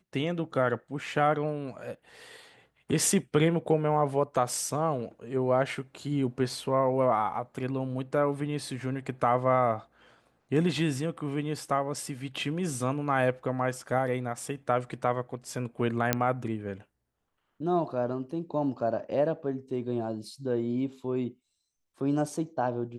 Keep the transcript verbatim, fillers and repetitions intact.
Entendo, cara. Puxaram. é, Esse prêmio, como é uma votação, eu acho que o pessoal a- atrelou muito ao Vinícius Júnior que tava. Eles diziam que o Vinícius estava se vitimizando na época, mas, cara, é inaceitável o que estava acontecendo com ele lá em Madrid, velho. Não, cara, não tem como, cara. Era pra ele ter ganhado isso daí, foi, foi inaceitável